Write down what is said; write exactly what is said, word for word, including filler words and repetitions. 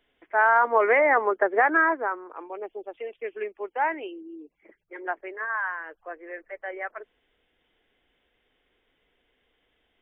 Està molt bé, amb moltes ganes, amb, amb bones sensacions, que és l'important, i, i amb la feina quasi ben feta ja. Per...